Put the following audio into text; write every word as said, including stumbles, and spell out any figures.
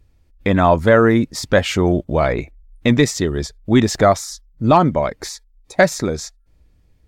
in our very special way. In this series, we discuss Lime bikes, Teslas,